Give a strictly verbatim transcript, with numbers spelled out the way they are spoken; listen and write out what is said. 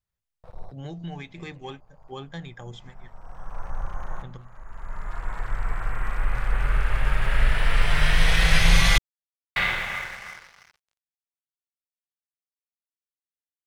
मूक मूवी थी, कोई बोल बोलता नहीं था उसमें, मतलब